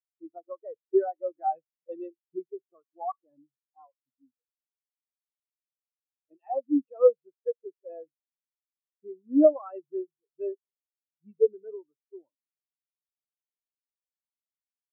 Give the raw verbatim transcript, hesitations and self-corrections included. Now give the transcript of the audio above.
He's like, okay, here I go, guys. And then he just starts walking out to Jesus. And as he goes, the scripture says, he realizes that he's in the middle of a storm.